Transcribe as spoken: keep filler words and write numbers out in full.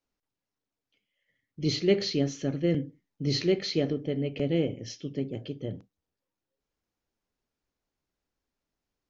Dislexia zer den dislexia dutenek ere ez dute jakiten.